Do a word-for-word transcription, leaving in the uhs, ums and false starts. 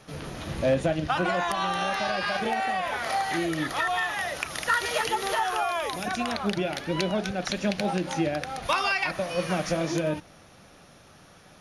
Zanim i Marcin Jakubiak wychodzi na trzecią pozycję, a to oznacza, że